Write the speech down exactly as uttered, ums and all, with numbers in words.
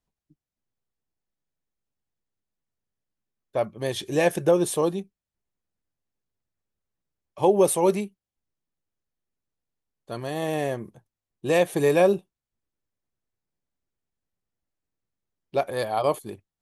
طب ماشي، لعب في الدوري السعودي؟ هو سعودي؟ تمام. لعب في الهلال؟ لا، اعرف لي.